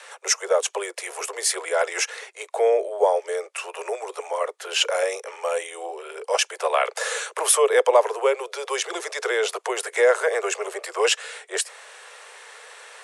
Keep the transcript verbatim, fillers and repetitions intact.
nos cuidados paliativos domiciliários e com o aumento do número de mortes em meio hospitalar. Professor, é a palavra do ano de dois mil e vinte e três, depois de guerra, em dois mil e vinte e dois. Este